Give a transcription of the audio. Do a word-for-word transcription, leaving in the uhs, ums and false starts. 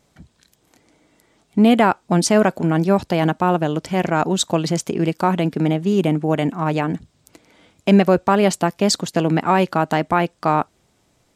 Neda on seurakunnan johtajana palvellut Herraa uskollisesti yli kaksikymmentäviisi vuoden ajan. Emme voi paljastaa keskustelumme aikaa tai paikkaa,